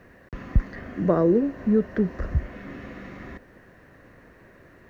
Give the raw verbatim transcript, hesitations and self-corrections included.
балу ютуб